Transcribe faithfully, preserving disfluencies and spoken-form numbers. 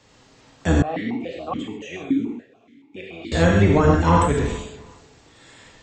A man is not a Jew if he is only one outwardly.